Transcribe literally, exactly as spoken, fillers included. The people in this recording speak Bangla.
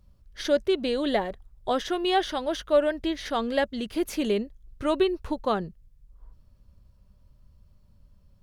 সতী বেউলার অসমীয়া সংস্করণটির সংলাপ লিখেছিলেন প্রবীণ ফুকন।